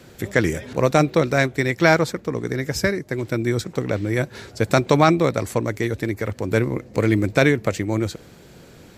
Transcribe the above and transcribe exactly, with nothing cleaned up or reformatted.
Fiscalía. Por lo tanto, el D A E M tiene claro, ¿cierto?, lo que tiene que hacer y tengo entendido, ¿cierto?, que las medidas se están tomando de tal forma que ellos tienen que responder por el inventario y el patrimonio